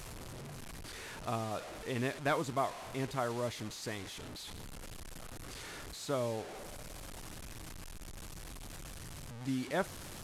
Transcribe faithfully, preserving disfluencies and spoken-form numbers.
Uh, and it, that was about anti-Russian sanctions. So the F